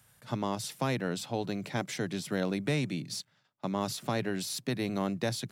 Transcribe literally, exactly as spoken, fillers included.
Hamas fighters holding captured Israeli babies, Hamas fighters spitting on desecrated